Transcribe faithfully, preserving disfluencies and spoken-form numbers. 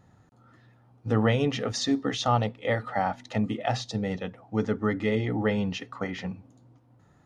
The range of supersonic aircraft can be estimated with the Breguet range equation.